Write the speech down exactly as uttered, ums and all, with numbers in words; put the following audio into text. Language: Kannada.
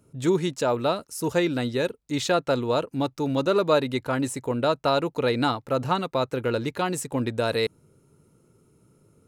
ಜೂಹಿ ಚಾವ್ಲಾ, ಸುಹೈಲ್ ನಯ್ಯರ್, ಇಶಾ ತಲ್ವಾರ್ ಮತ್ತು ಮೊದಲ ಬಾರಿಗೆ ಕಾಣಿಸಿಕೊಂಡ ತಾರುಕ್ ರೈನಾ ಪ್ರಧಾನ ಪಾತ್ರಗಳಲ್ಲಿ ಕಾಣಿಸಿಕೊಂಡಿದ್ದಾರೆ.